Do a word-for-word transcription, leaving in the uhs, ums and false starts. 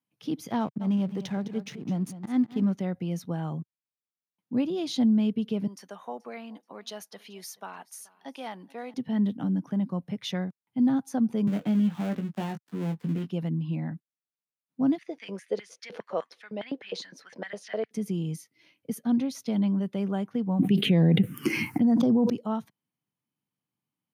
keeps out many of the targeted treatments and chemotherapy as well. Radiation may be given to the whole brain or just a few spots. Again, very dependent on the clinical picture and not something that any hard and fast rule can be given here. One of the things that is difficult for many patients with metastatic disease is understanding that they likely won't be cured and that they will be off